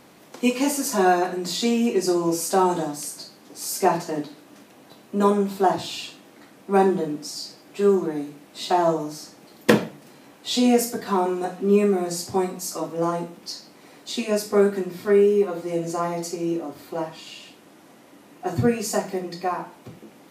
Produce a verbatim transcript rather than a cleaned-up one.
He kisses her, and she is all stardust, scattered, non-flesh, remnants, jewellery, shells. She has become numerous points of light. She has broken free of the anxiety of flesh. A three-second gap,